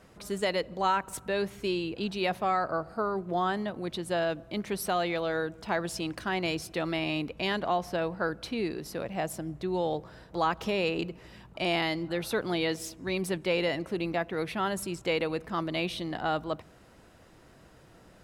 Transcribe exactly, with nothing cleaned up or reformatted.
is that it blocks both the E G F R or H E R one, which is a intracellular tyrosine kinase domain, and also H E R two, so it has some dual blockade. And there certainly is reams of data, including Doctor O'Shaughnessy's data with combination of